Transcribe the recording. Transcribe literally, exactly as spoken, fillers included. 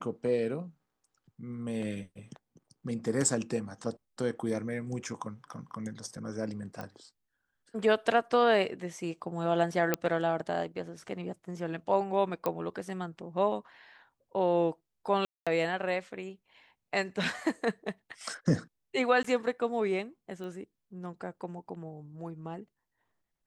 coopero, me, me interesa el tema, trato de cuidarme mucho con, con, con los temas alimentarios. Yo trato de, de sí, como de balancearlo, pero la verdad hay veces que ni atención le pongo, me como lo que se me antojó, o con lo que había en el refri. Entonces, igual siempre como bien, eso sí, nunca como como muy mal.